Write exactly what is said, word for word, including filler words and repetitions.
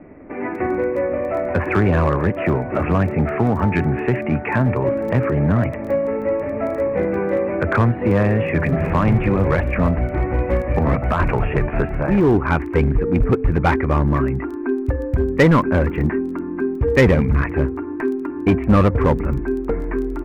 A three-hour ritual of lighting four hundred fifty candles every night. A concierge who can find you a restaurant or a battleship for sale. We all have things that we put to the back of our mind. They're not urgent. They don't matter. It's not a problem.